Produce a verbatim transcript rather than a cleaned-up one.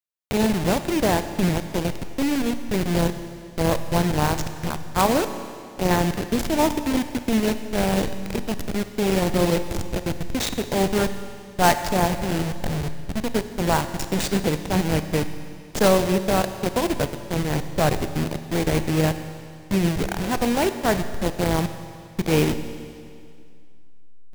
And welcome back to North Community Radio for one last half hour. And this will also be keeping with April Thursday, although it's officially over. But uh, he never to laugh, especially at a time like this. So we thought, for both of us, and I thought it would be a great idea to have a lighthearted program today